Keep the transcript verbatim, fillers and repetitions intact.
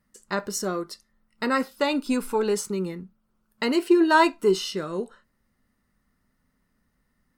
episode, and I thank you for listening in. And if you like this show,